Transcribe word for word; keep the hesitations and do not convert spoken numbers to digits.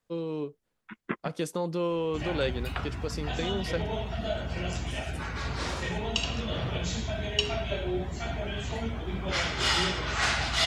a questão do, do lag, né? Porque, tipo assim, tem um certo...